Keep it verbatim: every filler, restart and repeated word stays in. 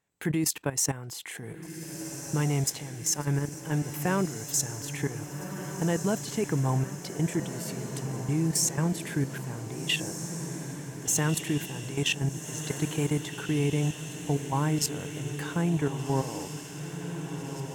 Produced by Sounds True. My name's Tammy Simon, I'm the founder of Sounds True, and I'd love to take a moment to introduce you to the new Sounds True Foundation. The Sounds True Foundation is dedicated to creating a wiser and kinder world